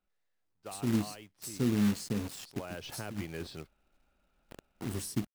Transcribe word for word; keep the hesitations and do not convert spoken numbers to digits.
dot I T slash happiness.